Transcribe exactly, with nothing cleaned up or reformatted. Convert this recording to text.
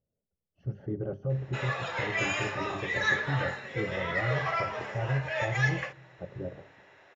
Sus fibras ópticas están completamente protegidas y rodeadas por tejados cálidos a tierra.